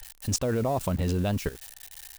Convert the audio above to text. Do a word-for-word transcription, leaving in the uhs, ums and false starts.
and started off on his adventure.